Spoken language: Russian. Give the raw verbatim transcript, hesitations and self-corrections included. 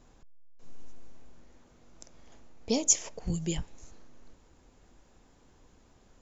пять в кубе